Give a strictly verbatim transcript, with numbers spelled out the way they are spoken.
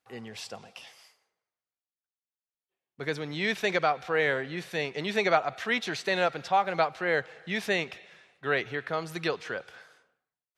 in your stomach. Because when you think about prayer, you think, and you think about a preacher standing up and talking about prayer, you think, great, here comes the guilt trip.